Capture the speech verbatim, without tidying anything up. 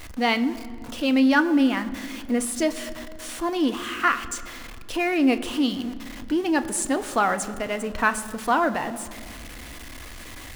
Then came a young man in a stiff, funny hat, carrying a cane, beating up the snowflowers with it as he passed the flower beds.